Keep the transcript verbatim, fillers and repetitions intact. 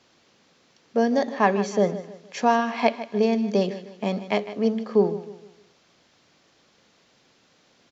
Bernard Harrison Chua Hak Lien Dave and Edwin Koo